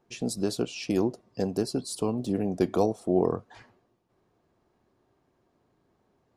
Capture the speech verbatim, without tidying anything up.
Desert Shield and Desert Storm during the Gulf War.